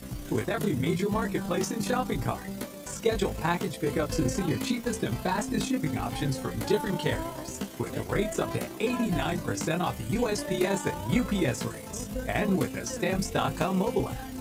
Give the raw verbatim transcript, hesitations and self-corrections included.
with every major marketplace and shopping cart. Schedule package pickups and see your cheapest and fastest shipping options from different carriers, with the rates up to eighty-nine percent off U S P S and U P S rates, and with the Stamps dot com mobile app.